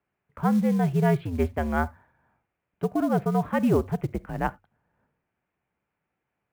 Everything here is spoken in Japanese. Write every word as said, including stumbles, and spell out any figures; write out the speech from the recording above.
完全な避雷心でしたが、ところがその針を立ててから